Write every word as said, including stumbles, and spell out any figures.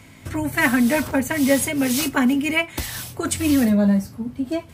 Proof है hundred percent, जैसे मर्जी पानी गिरे कुछ भी नहीं होने वाला इसको, ठीक है।